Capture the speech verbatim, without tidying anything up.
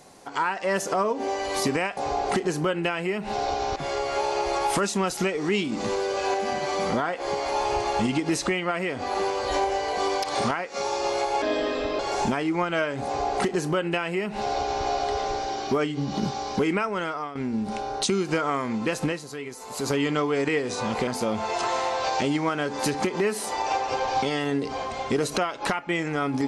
I S O, see that? Click this button down here. First you want to select read, right? And you get this screen right here, right? Now you want to click this button down here. Well, you, well, you might want to um, choose the um, destination so you can, so you know where it is. Okay, so and you want to just click this, and it'll start copying um, the